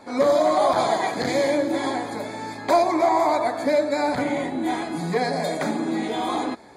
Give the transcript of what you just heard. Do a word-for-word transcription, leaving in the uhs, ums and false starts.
Lord, I cannot. Oh Lord, I cannot. Yeah.